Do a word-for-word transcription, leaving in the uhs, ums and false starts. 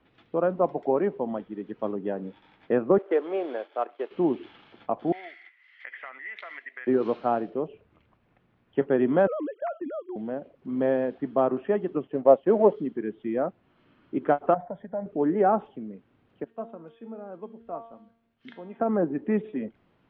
Τώρα είναι το αποκορύφωμα, κύριε Κεφαλογιάννη. Εδώ και μήνες αρκετούς, αφού εξαντλήσαμε την περίοδο χάριτος και περιμένουμε με, με την παρουσία και τον συμβασιούχο στην υπηρεσία, η κατάσταση ήταν πολύ άσχημη και φτάσαμε σήμερα εδώ που φτάσαμε. Λοιπόν, είχαμε ζητήσει